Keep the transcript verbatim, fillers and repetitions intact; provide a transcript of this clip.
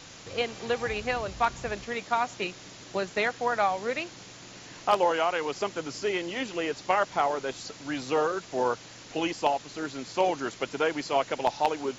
in Liberty Hill, and Fox seven Trudy Koski was there for it all. Rudy? Hi, Loriata. It was something to see, and usually it's firepower that's reserved for police officers and soldiers, but today we saw a couple of Hollywood